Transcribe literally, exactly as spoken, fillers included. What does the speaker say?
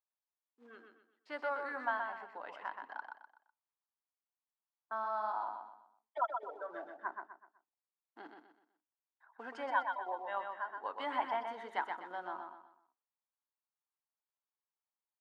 嗯，这都是日漫还是国产的？啊，这两个我都没有看。嗯嗯嗯，我说这两个我没有看过，《滨海战记》是讲什么的呢？